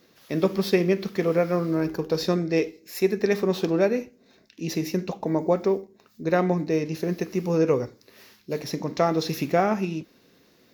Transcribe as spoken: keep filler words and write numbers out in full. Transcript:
en dos procedimientos que lograron una incautación de siete teléfonos celulares y seiscientos coma cuatro gramos de diferentes tipos de drogas, las que se encontraban dosificadas y